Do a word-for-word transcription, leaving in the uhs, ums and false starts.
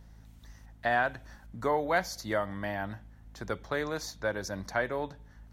Add Go West Young Man to the playlist that is entitled